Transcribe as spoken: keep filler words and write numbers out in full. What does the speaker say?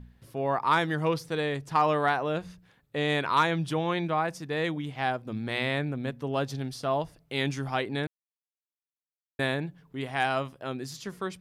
For I am your host today, Tyler Ratliff, and I am joined by today, we have the man, the myth, the legend himself, Andrew Heitinen. Then we have, um, is this your first